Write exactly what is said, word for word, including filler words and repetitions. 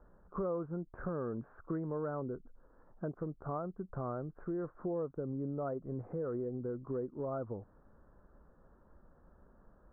Crows and terns scream around it, and from time to time three or four of them unite in harrying their great rival.